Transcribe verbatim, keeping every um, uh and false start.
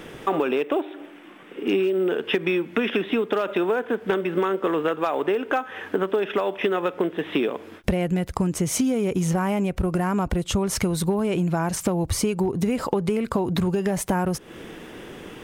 Imamo letos in če bi prišli vsi otroci v vrtec, nam bi zmanjkalo za dva oddelka, zato je šla občina v koncesijo. Predmet koncesije je izvajanje programa predšolske vzgoje in varstva v obsegu dveh oddelkov drugega starosti.